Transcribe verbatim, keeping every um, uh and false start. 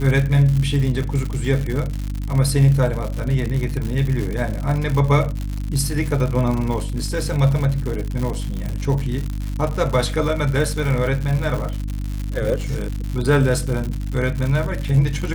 Öğretmen bir şey deyince kuzu kuzu yapıyor ama senin talimatlarını yerine getirmeyebiliyor. Yani anne baba istediği kadar donanımlı olsun, isterse matematik öğretmeni olsun yani çok iyi. Hatta başkalarına ders veren öğretmenler var. Evet. Özel ders veren öğretmenler var. Kendi çocuk